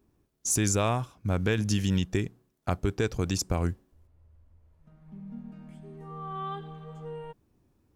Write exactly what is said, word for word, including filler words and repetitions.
César, ma belle divinité, a peut-être disparu.